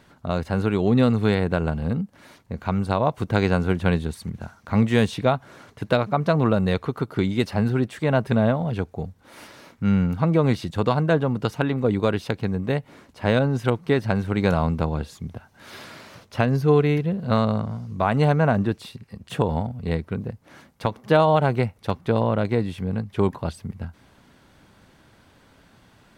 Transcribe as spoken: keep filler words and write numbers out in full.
어, 잔소리 오 년 후에 해달라는 감사와 부탁의 잔소리를 전해주셨습니다. 강주현 씨가 듣다가 깜짝 놀랐네요. 크크크 이게 잔소리 축에나 드나요? 하셨고 음, 황경일 씨 저도 한 달 전부터 살림과 육아를 시작했는데 자연스럽게 잔소리가 나온다고 하셨습니다. 잔소리를 어, 많이 하면 안 좋죠. 예, 그런데 적절하게 적절하게 해주시면 좋을 것 같습니다.